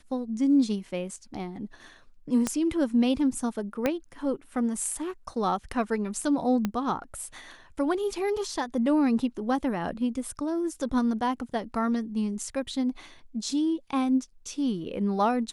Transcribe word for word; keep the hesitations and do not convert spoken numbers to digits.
wrathful, dingy-faced man, who seemed to have made himself a great coat from the sackcloth covering of some old box, for when he turned to shut the door and keep the weather out, he disclosed upon the back of that garment the inscription G and T in large